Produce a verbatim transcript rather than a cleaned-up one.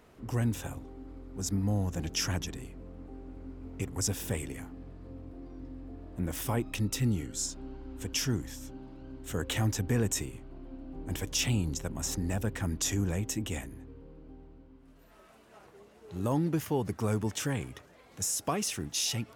Grenfell was more than a tragedy. It was a failure. And the fight continues for truth, for accountability, and for change that must never come too late again. Long before the global trade, the spice routes shaped